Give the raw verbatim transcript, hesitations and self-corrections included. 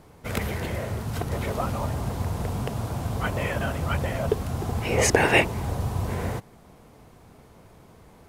Get your line on him. Right ahead, honey, right ahead. He's moving.